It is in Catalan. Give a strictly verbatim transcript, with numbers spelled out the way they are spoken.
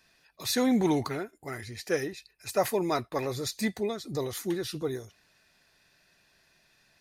El seu involucre, quan existeix, està format per les estípules de les fulles superiors.